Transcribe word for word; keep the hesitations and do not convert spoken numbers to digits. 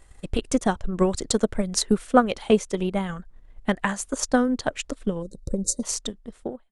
He picked it up and brought it to the prince, who flung it hastily down, and as the stone touched the floor, the princess stood before him.